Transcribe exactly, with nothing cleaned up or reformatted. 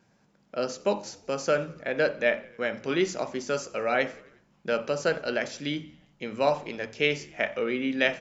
A spokesperson added that when police officers arrived, the person allegedly involved in the case had already left